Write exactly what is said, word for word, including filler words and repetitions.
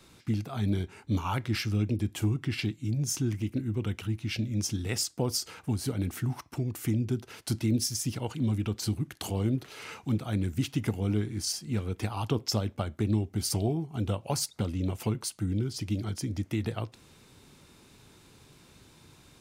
spielt eine magisch wirkende türkische Insel gegenüber der griechischen Insel Lesbos, wo sie einen Fluchtpunkt findet, zu dem sie sich auch immer wieder zurückträumt. Und eine wichtige Rolle ist ihre Theaterzeit bei Benno Besson an der Ostberliner Volksbühne. Sie ging also in die D D R.